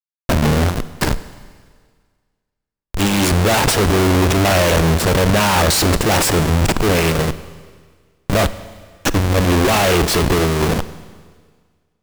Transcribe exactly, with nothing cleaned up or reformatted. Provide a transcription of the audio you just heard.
These rapidly lands that are now so placid and frail, not too many lives ago.